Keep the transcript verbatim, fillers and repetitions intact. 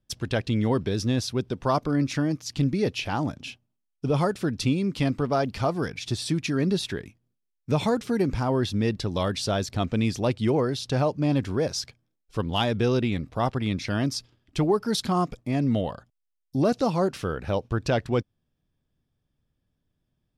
Protecting your business with the proper insurance can be a challenge. The Hartford team can provide coverage to suit your industry. The Hartford empowers mid to large-size companies like yours to help manage risk, from liability and property insurance to workers' comp and more. Let The Hartford help protect what